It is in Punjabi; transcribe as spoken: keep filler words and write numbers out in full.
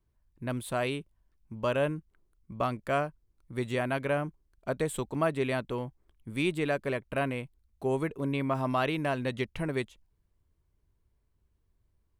ਨਮਸਾਈ, ਬਰਨ, ਬਾਂਕਾ, ਵਿਜ਼ਿਆਨਾਗ੍ਰਾਮ ਅਤੇ ਸੁਕਮਾ ਜ਼ਿਲ੍ਹਿਆਂ ਤੋਂ ਵੀਹ ਜ਼ਿਲ੍ਹਾ ਕਲੈਕਟਰਾਂ ਨੇ ਕੋਵਿਡ ਉੱਨੀ ਮਹਾਮਾਰੀ ਨਾਲ ਨਜਿੱਠਣ ਵਿੱਚ